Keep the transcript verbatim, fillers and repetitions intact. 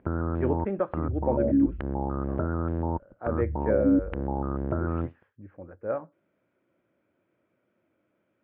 J'ai repris une partie du groupe en deux mille douze avec euh, le fils du fondateur.